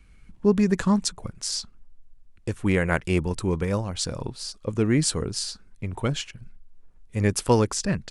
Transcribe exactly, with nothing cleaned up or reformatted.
will be the consequence if we are not able to avail ourselves of the resource in question in its full extent.